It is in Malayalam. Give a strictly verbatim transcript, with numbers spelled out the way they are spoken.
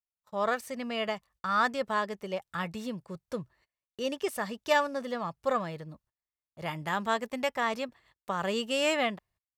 ഹൊറർ സിനിമയുടെ ആദ്യ ഭാഗത്തിലെ അടിയും കുത്തും എനിക്ക് സഹിക്കാവുന്നതിലും അപ്പുറമായിരുന്നു. രണ്ടാം ഭാഗത്തിൻറെ കാര്യം പറയുകയേ വേണ്ട.